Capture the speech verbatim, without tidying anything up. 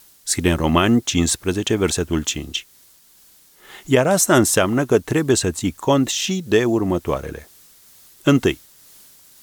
Scrie în Romani cincisprezece, versetul cinci. Iar asta înseamnă că trebuie să ții cont și de următoarele. Întâi,